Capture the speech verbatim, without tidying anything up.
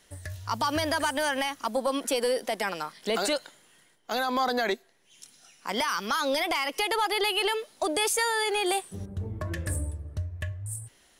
അപ്പൊ അമ്മ എന്താ പറഞ്ഞു പറഞ്ഞേ അപ്പൂപ്പം ചെയ്തത് തെറ്റാണെന്നോ? ലച്ചു അങ്ങനെ അമ്മ പറഞ്ഞാടി. അല്ല അമ്മ അങ്ങനെ ഡയറക്റ്റ് ആയിട്ട് പറഞ്ഞില്ലെങ്കിലും ഉദ്ദേശിച്ചത് തന്നെയല്ലേ?